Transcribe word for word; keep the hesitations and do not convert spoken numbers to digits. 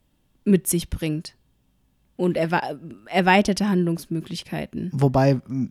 mit sich bringt. Und erwe- erweiterte Handlungsmöglichkeiten. Wobei